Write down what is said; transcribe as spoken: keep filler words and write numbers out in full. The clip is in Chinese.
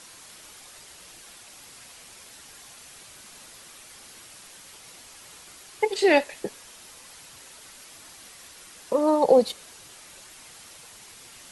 但是，嗯，我觉